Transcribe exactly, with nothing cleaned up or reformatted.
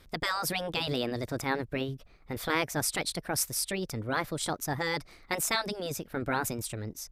The bells ring gaily in the little town of Brieg, and flags are stretched across the street, and rifle shots are heard, and sounding music from brass instruments.